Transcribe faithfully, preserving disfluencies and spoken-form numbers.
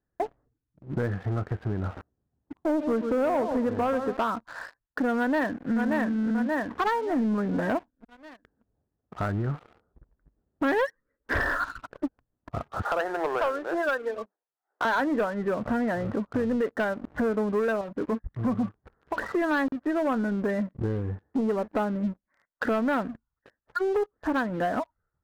네, 생각했습니다. 어, 벌써요? 되게 빠르시다. 그러면은, 그러면은, 음, 그러면은, 살아있는 인물인가요? 아니요. 네? 아, 살아있는 걸로 했는데? 잠시만요. 아, 아니죠, 아니죠. 당연히 아니죠. 그, 근데, 그니까, 제가 너무 놀래가지고. 음. 혹시나 해서 찍어봤는데, 네. 이게 맞다니. 그러면, 한국 사람인가요?